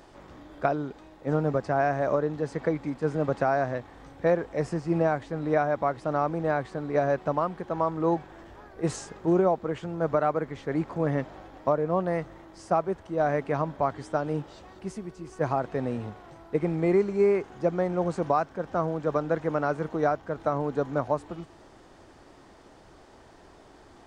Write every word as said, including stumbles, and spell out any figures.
कल इन्होंने बचाया है और इन जैसे कई टीचर्स ने बचाया है। फिर एसएसजी ने एक्शन लिया है, पाकिस्तान आर्मी ने एक्शन लिया है, तमाम के तमाम लोग इस पूरे ऑपरेशन में बराबर के शरीक हुए हैं और इन्होंने साबित किया है कि हम पाकिस्तानी किसी भी चीज़ से हारते नहीं हैं। लेकिन मेरे लिए जब मैं इन लोगों से बात करता हूँ, जब अंदर के मनाजिर को याद करता हूँ, जब मैं हॉस्पिटल